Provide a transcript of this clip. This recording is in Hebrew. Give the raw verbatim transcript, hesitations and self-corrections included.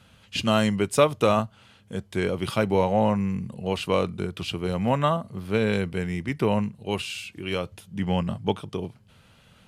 שניים בצוותא, את אביחי בוארון, ראש ועד תושבי עמונה, ובני ביטון, ראש עיריית דימונה. בוקר טוב.